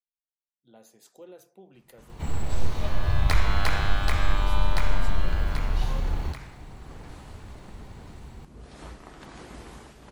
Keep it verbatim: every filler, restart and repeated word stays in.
Las escuelas públicas de